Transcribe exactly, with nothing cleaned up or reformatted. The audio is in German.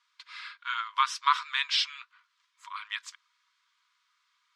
Äh, was machen Menschen, vor allem jetzt...